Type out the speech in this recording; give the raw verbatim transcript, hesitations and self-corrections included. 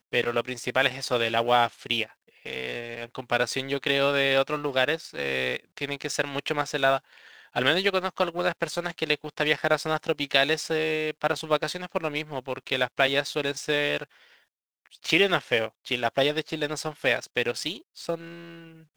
pero lo principal es eso del agua fría. Eh, en comparación, yo creo, de otros lugares, eh, tienen que ser mucho más heladas. Al menos yo conozco algunas personas que les gusta viajar a zonas tropicales eh, para sus vacaciones por lo mismo, porque las playas suelen ser... Chile no es feo, Chile- las playas de Chile no son feas, pero sí son